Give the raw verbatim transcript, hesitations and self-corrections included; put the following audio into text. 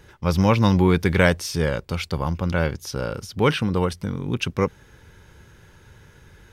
Возможно, он будет играть то, что вам понравится, с большим удовольствием. Лучше про...